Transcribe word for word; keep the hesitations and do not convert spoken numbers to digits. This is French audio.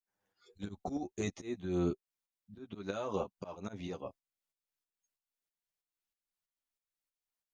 Le coût était de de dollars par navire.